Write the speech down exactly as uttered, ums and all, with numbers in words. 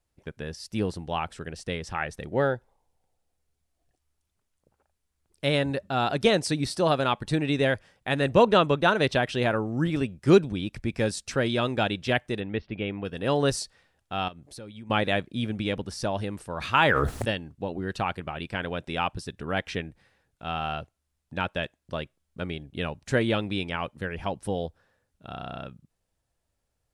that the steals and blocks were going to stay as high as they were. And uh, again, so you still have an opportunity there. And then Bogdan Bogdanovic actually had a really good week because Trae Young got ejected and missed a game with an illness. Um, so you might have even be able to sell him for higher than what we were talking about. He kind of went the opposite direction. Uh, not that, like, I mean, you know, Trae Young being out, very helpful. Uh,